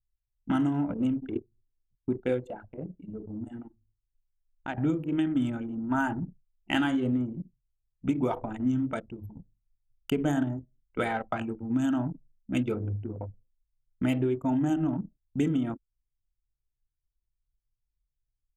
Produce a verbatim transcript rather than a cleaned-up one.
ma nongo Olimpic pud pe ocake i lobo meno. Aduki me miyo lim man en aye ni bino gwoko anyim pa tuko ki bene twero pa lobo meno me jolo tuko. Medo i kom meno bino miyo